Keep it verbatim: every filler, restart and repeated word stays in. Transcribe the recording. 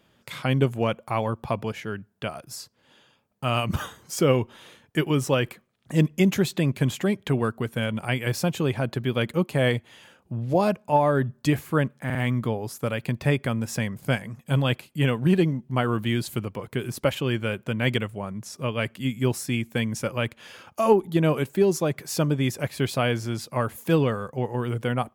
kind of what our publisher does. Um, so it was like an interesting constraint to work within. I essentially had to be like, okay, what are different angles that I can take on the same thing? And like, you know, reading my reviews for the book, especially the the negative ones, uh, like you, you'll see things that like, oh, you know, it feels like some of these exercises are filler or, or they're not